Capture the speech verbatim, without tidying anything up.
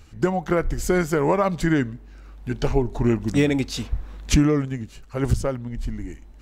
démocratique sincère war a am ci réew mi ñu taxawul kuréel gu. yéen a ngi ci. ci loolu ñu ngi ci Khalifa Sall mi ngi ci liggéey.